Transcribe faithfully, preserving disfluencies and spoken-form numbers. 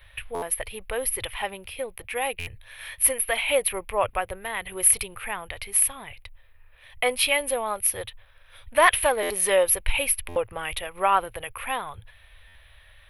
was that he boasted of having killed the dragon, since the heads were brought by the man who was sitting crowned at his side. And Qianzhou answered, "That fellow deserves a pasteboard mitre rather than a crown."